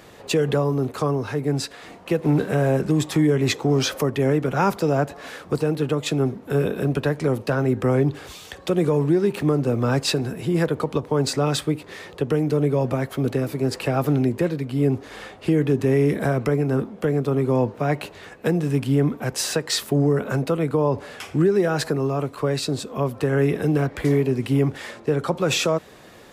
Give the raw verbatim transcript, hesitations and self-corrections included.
Ger Dillon and Conal Higgins getting uh, those two early scores for Derry. But after that, with the introduction in, uh, in particular of Danny Brown, Donegal really came into the match, and he had a couple of points last week to bring Donegal back from the death against Cavan, and he did it again here today, uh, bringing the, bringing Donegal back into the game at six four. And Donegal really asking a lot of questions of Derry in that period of the game. They had a couple of shots.